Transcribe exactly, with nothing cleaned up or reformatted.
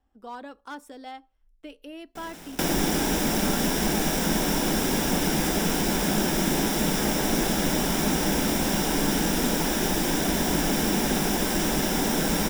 गौरव हासल ऐ ते एह् भारती